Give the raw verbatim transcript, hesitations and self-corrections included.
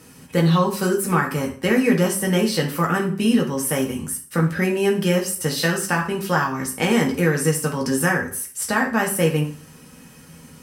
Then Whole Foods Market. They're your destination for unbeatable savings. From premium gifts to show-stopping flowers and irresistible desserts. Start by saving